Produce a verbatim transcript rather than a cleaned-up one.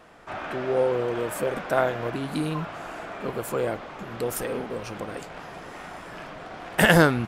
Tuvo de oferta en Origin, creo que fue a doce euros o por ahí.